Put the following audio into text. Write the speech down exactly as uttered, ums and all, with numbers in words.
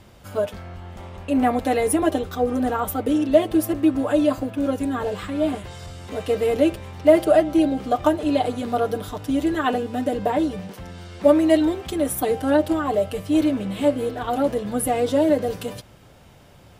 فرد: إن متلازمة القولون العصبي لا تسبب أي خطورة على الحياة، وكذلك لا تؤدي مطلقا إلى أي مرض خطير على المدى البعيد، ومن الممكن السيطرة على كثير من هذه الأعراض المزعجة لدى الكثير